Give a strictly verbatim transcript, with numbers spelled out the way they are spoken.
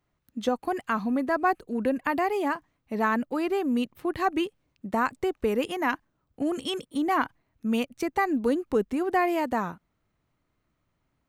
ᱡᱚᱠᱷᱚᱱ ᱟᱦᱚᱢᱮᱫᱟᱵᱟᱫ ᱩᱰᱟᱹᱱ ᱟᱰᱟ ᱨᱮᱭᱟᱜ ᱨᱟᱱᱳᱭᱮ ᱨᱮ ᱢᱤᱫ ᱯᱷᱩᱴ ᱦᱟᱹᱵᱤᱡ ᱫᱟᱜ ᱛᱮ ᱯᱮᱨᱮᱡ ᱮᱱᱟ ᱩᱱ ᱤᱧ ᱤᱧᱟᱹᱜ ᱢᱮᱫ ᱪᱮᱛᱟᱱ ᱵᱟᱹᱧ ᱯᱟᱹᱛᱭᱟᱹᱣ ᱫᱟᱲᱮᱭᱟᱫᱟ ᱾